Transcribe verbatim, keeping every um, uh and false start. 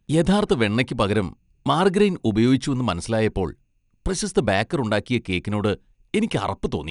യഥാർത്ഥ വെണ്ണയ്ക്ക് പകരം മാർഗരൈൻ ഉപയോഗിച്ചുവെന്ന് മനസ്സിലായപ്പോൾ പ്രശസ്ത ബേക്കർ ഉണ്ടാക്കിയ കേക്കിനോട് എനിക്ക് അറപ്പ് തോന്നി.